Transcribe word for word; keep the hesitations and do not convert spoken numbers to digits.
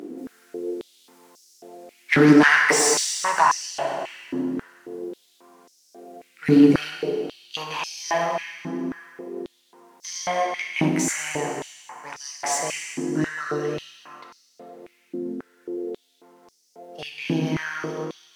Relax my body. Breathing, inhale and exhale, relaxing my mind. Inhale